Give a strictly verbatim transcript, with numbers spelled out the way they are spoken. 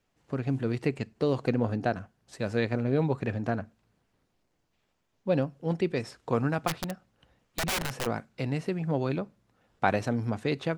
Por ejemplo, viste que todos queremos ventana. Si vas a viajar en el avión, vos querés ventana. Bueno, un tip es, con una página, ir a reservar en ese mismo vuelo, para esa misma fecha,